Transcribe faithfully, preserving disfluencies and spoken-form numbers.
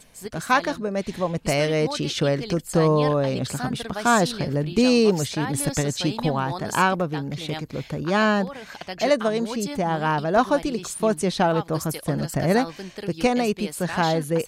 ואחר כך באמת היא כבר מתארת שהיא שואלת אותו, יש לך משפחה, יש לך ילדים, או שהיא מספרת שהיא קוראת על ארבע והיא מנשקת לו את היד. אלה דברים שהיא תיארה, אבל לא יכולתי לקפוץ ישר לתוך הסצנות האלה, וכן הייתי צריכה איזה